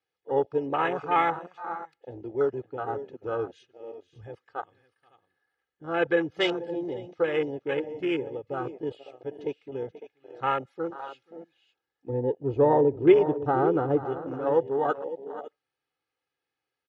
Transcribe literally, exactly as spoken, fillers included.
Open my heart and the Word of God to those who have come. I've been thinking and praying a great deal about this particular conference. When it was all agreed upon, I didn't know what